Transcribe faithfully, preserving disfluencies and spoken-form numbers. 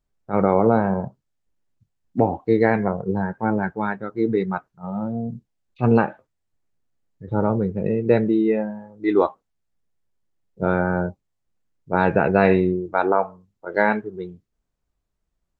sau đó là bỏ cái gan vào, là qua là qua cho cái bề mặt nó săn lại. Rồi sau đó mình sẽ đem đi ờ, đi luộc. Và và dạ dày và lòng và gan thì mình